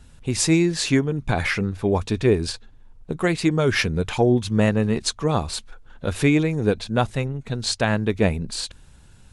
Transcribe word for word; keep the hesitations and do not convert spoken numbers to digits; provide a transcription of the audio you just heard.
He sees human passion for what it is, a great emotion that holds men in its grasp, a feeling that nothing can stand against.